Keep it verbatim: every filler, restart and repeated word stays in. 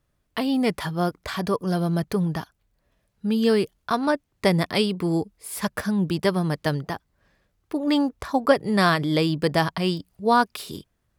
ꯑꯩꯅ ꯊꯕꯛ ꯊꯥꯗꯣꯛꯂꯕ ꯃꯇꯨꯡꯗ ꯃꯤꯑꯣꯏ ꯑꯃꯠꯇꯅ ꯑꯩꯕꯨ ꯁꯛꯈꯪꯕꯤꯗꯕ ꯃꯇꯝꯗ ꯄꯨꯛꯅꯤꯡ ꯊꯧꯒꯠꯅ ꯂꯩꯕꯗ ꯑꯩ ꯋꯥꯈꯤ꯫